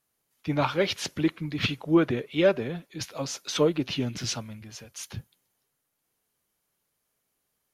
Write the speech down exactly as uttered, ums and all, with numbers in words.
Die nach rechts blickende Figur der "Erde" ist aus Säugetieren zusammengesetzt.